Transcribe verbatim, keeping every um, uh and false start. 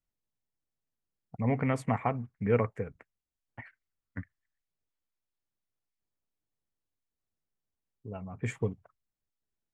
انا ممكن اسمع حد بيقرا كتاب. لا، ما فيش خلق.